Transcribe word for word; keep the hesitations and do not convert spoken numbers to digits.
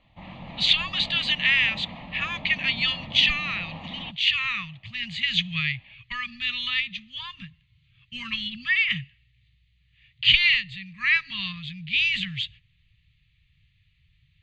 The psalmist doesn't ask, how can a young child, a little child, cleanse his way, or a middle-aged woman, or an old man? Kids and grandmas and geezers